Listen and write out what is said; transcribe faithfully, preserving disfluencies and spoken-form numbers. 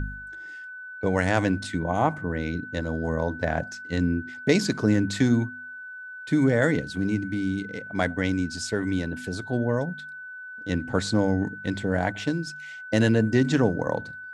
But we're having to operate in a world that in basically in two, two areas. We need to be, my brain needs to serve me in the physical world, in personal interactions, and in a digital world.